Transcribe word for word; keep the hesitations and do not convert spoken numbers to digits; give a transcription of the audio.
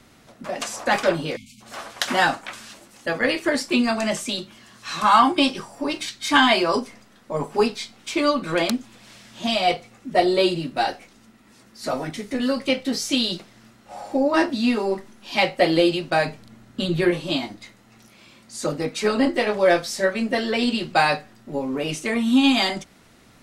got stuck on here. Now, the very first thing I want to see, how many, which child or which children had the ladybug. So I want you to look at to see who of you had the ladybug in your hand. So the children that were observing the ladybug will raise their hand.